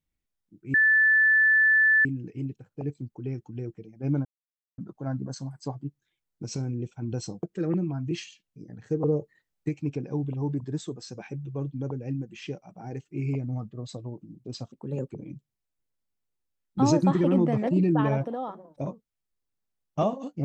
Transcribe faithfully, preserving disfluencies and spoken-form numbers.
وايه اللي إيه اللي بتختلف من كليه لكليه وكده. يعني دايما بيكون عندي مثلا واحد صاحبي مثلا اللي في هندسه، وحتى لو انا ما عنديش يعني خبره تكنيكال قوي باللي هو بيدرسه، بس بحب برضه باب العلم بالشيء، ابقى عارف ايه هي نوع الدراسه اللي هو بيدرسها في الكليه وكده يعني. اه بالذات انت صح كمان جدا، وضحتي لازم لي تبقى على ال- اطلاع. اه اه آه،